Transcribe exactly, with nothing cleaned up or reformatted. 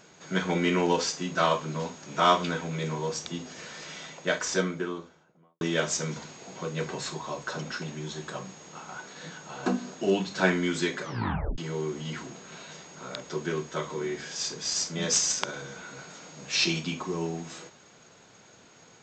mého minulosti, dávno, dávného minulosti. Jak jsem byl malý, já jsem hodně poslouchal country music a, a, a old time music a jihu. A to byl takový směs uh, Shady Grove,